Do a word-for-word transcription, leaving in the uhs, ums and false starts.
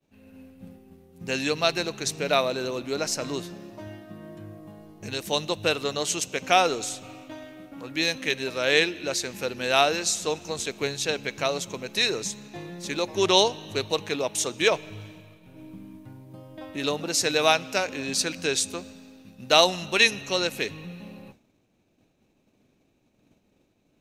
Le dio más de lo que esperaba, le devolvió la salud. En el fondo perdonó sus pecados. No olviden que en Israel las enfermedades son consecuencia de pecados cometidos. Si lo curó fue porque lo absolvió. Y el hombre se levanta y dice el texto, da un brinco de fe.